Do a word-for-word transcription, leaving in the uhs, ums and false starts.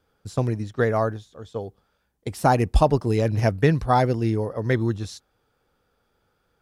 So many of these great artists are so excited publicly and have been privately, or, or maybe we're just